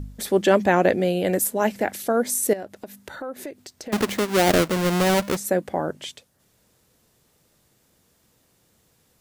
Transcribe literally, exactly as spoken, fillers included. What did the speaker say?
will jump out at me, and it's like that first sip of perfect temperature water when your mouth is so parched.